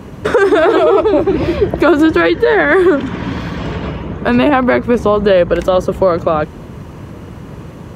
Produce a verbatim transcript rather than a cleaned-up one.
Because it's right there. And they have breakfast all day, but it's also four o'clock.